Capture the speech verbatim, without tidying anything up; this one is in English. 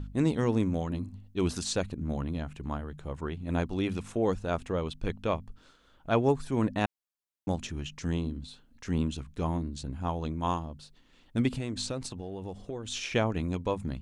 In the early morning, it was the second morning after my recovery, and I believe the fourth after I was picked up, I woke through an tumultuous dreams, dreams of guns and howling mobs, and became sensible of a horse shouting above me.